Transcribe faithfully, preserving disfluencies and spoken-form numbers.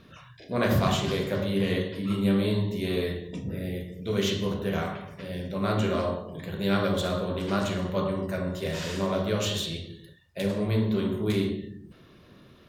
non è facile capire i lineamenti e, e dove ci porterà. Eh, Don Angelo, il cardinale, ha usato l'immagine un po' di un cantiere, no? La diocesi è un momento in cui